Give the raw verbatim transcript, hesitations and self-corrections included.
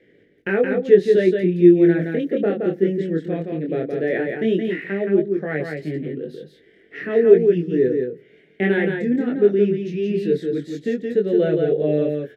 I would just say to you, when I think about the things we're talking about today, I think, how would Christ handle this? How would he live? And I do not believe Jesus would stoop to the level of